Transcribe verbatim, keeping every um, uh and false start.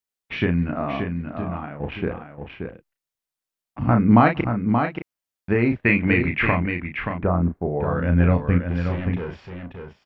action, uh, action denial, uh, shit. denial shit. On my on my they think maybe Trump maybe Trump done for, and they don't think and they don't think DeSantis